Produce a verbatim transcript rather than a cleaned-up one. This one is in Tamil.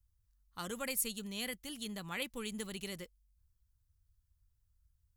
அறுவடை செய்யும் நேரத்தில் இந்த மழை பொழிந்து வருகிறது.